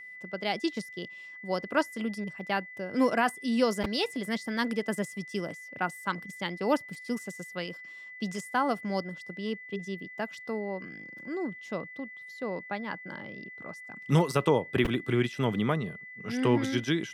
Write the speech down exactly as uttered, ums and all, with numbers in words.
патриотический, вот, и просто люди не хотят, ну, раз ее заметили, значит, она где-то засветилась, раз сам Кристиан Диор спустился со своих пьедесталов модных, чтобы ей предъявить. Так что, ну, что, тут все понятно и просто. Но зато привлечено внимание, что mm-hmm. к Джи Джи,